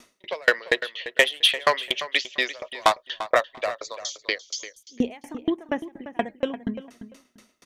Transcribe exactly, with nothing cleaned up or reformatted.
alarmante que a gente realmente precisa atuar para cuidar das nossas crianças. E essa luta vai ser aplicada pelo